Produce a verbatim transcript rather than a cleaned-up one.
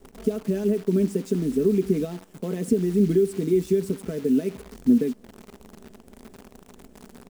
क्या ख्याल है कमेंट सेक्शन में जरूर लिखिएगा और ऐसे अमेजिंग वीडियोस के लिए शेयर, सब्सक्राइब एंड लाइक मिलते हैं।